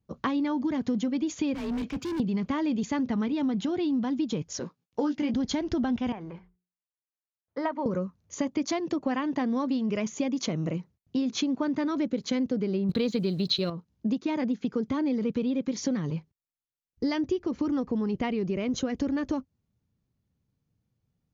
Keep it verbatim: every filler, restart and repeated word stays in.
ha inaugurato giovedì sera i mercatini di Natale di Santa Maria Maggiore in Val Vigezzo. Oltre duecento bancarelle. Lavoro, settecentoquaranta nuovi ingressi a dicembre. Il cinquantanove per cento delle imprese del V C O dichiara difficoltà nel reperire personale. L'antico forno comunitario di Rencio è tornato a